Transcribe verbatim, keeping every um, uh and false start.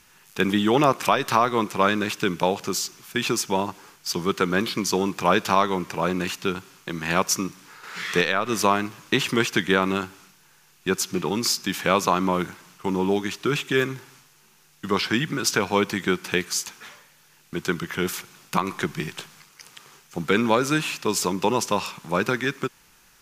Denn wie Jona drei Tage und drei Nächte im Bauch des Fisches war, so wird der Menschensohn drei Tage und drei Nächte im Herzen der Erde sein. Ich möchte gerne jetzt mit uns die Verse einmal chronologisch durchgehen. Überschrieben ist der heutige Text mit dem Begriff Dankgebet. Von Ben weiß ich, dass es am Donnerstag weitergeht mit